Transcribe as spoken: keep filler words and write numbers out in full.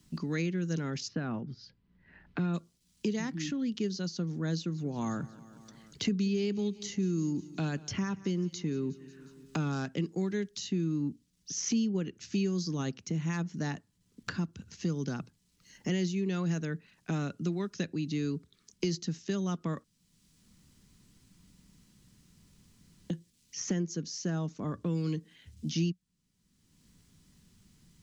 greater than ourselves, uh, it mm-hmm. actually gives us a reservoir to be able to uh, tap into uh, in order to see what it feels like to have that cup filled up. And as you know, Heather, uh, the work that we do is to fill up our sense of self, our own G